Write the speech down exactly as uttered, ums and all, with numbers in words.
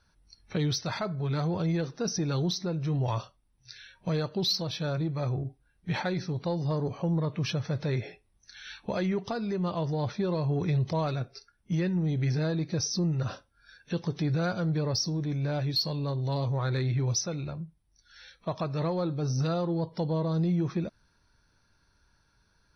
فيستحب له أن يغتسل غسل الجمعة ويقص شاربه بحيث تظهر حمرة شفتيه، وأن يقلم أظافره إن طالت ينوي بذلك السنة اقتداء برسول الله صلى الله عليه وسلم. فقد روى البزار والطبراني في